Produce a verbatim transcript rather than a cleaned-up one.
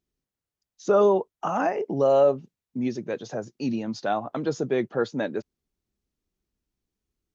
So I love music that just has E D M style. I'm just a big person that just